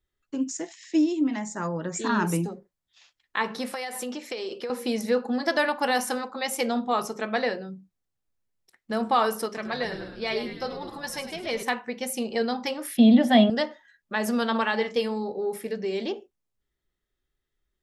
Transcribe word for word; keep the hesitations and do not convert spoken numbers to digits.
tem que ser firme nessa hora, sabe? Isso. Aqui foi assim que, fei, que eu fiz, viu? Com muita dor no coração, eu comecei, não posso, tô trabalhando. Não posso, estou trabalhando. E aí todo mundo começou a entender, sabe? Porque assim, eu não tenho filhos ainda, mas o meu namorado, ele tem o, o filho dele.